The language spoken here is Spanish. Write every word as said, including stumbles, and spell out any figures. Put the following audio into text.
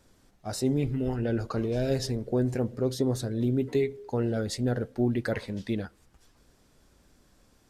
Asimismo, las localidades se encuentran próximas al límite con la vecina República Argentina.